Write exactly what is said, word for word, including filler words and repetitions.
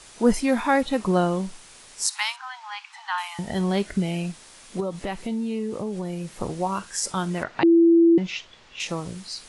With your heart aglow, spangling Lake Tenaya and Lake May will beckon you away for walks on their ice shores.